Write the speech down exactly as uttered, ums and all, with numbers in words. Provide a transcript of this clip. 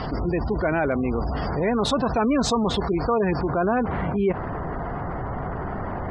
de tu canal, amigo. ¿Eh? Nosotros también somos suscriptores de tu canal y